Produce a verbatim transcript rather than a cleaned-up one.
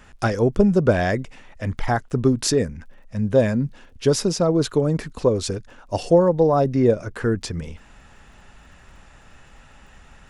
I opened the bag and packed the boots in, and then, just as I was going to close it, a horrible idea occurred to me.